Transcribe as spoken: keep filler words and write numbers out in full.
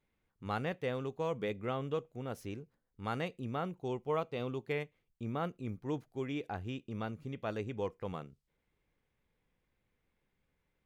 মানে তেওঁলোকৰ বেকগ্ৰাউণ্ডত কোন আছিল মানে ইমান ক'ৰ পৰা তেওঁলোকে ইমান ইমপ্ৰুভ কৰি আহি ইমানখিনি পালেহি বৰ্তমান